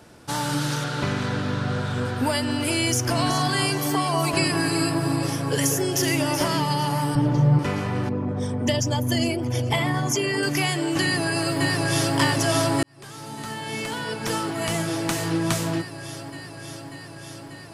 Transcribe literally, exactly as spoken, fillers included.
When he's calling for you, listen to your heart. There's nothing else you can do. I don't